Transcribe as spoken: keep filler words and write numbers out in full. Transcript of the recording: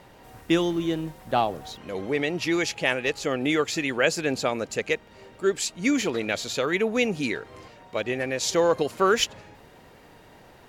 billion dollars. No women, Jewish candidates, or New York City residents on the ticket, groups usually necessary to win here. But in an historical first,